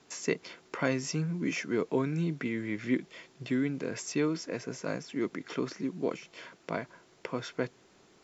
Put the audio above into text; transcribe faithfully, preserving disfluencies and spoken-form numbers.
said pricing which will only be reviewed during the sales exercise will be closely watched by prospective